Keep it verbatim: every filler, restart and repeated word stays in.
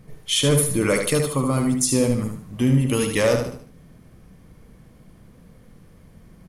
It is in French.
chef de la quatre-vingt-huitième demi-brigade.